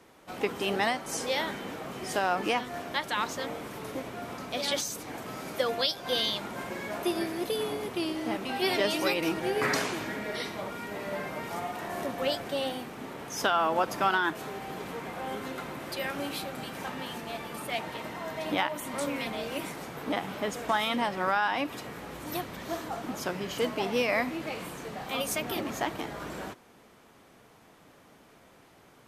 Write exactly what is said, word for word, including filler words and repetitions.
fifteen minutes. Yeah. So, yeah. That's awesome. It's just the wait game. Yeah, just waiting. The wait game. So, what's going on? Jeremy should be coming any second. Yeah. Two minutes. Yeah, his plane has arrived. Yep. So he should be here any second. Any second.